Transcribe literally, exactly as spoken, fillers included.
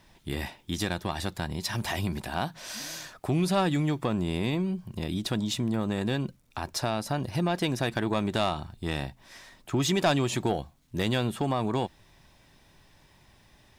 예, 이제라도 아셨다니 참 다행입니다. 공사육육 번님, 예, 이천이십 년에는 아차산 해맞이 행사에 가려고 합니다. 예, 조심히 다녀오시고 내년 소망으로